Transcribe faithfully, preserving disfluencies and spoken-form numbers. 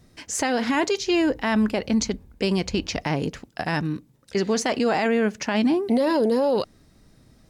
So how did you um, get into being a teacher aide? Um, was that your area of training? No, no.